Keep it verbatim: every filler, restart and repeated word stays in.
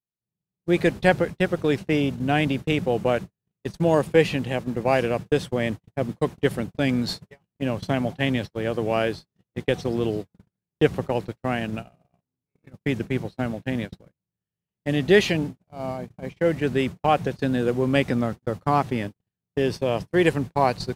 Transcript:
we could typically feed ninety people, but it's more efficient to have them divided up this way and have them cook different things, you know, simultaneously. Otherwise, it gets a little difficult to try and uh, you know, feed the people simultaneously. In addition, uh, I showed you the pot that's in there that we're making the, the coffee in. There's uh, three different pots. The